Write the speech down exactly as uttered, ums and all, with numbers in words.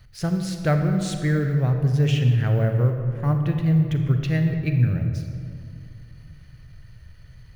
Some stubborn spirit of opposition, however, prompted him to pretend ignorance.